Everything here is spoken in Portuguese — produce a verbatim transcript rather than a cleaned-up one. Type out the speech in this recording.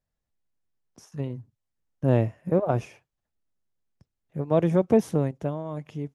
Sim. É, eu acho. Eu moro em João Pessoa, então aqui